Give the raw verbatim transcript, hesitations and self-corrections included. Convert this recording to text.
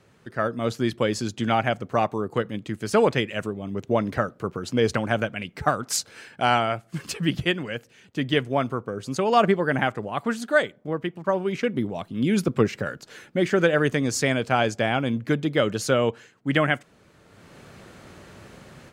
cart. Most of these places do not have the proper equipment to facilitate everyone with one cart per person. They just don't have that many carts uh, to begin with to give one per person. So a lot of people are going to have to walk, which is great. More people probably should be walking. Use the push carts. Make sure that everything is sanitized down and good to go, just so we don't have to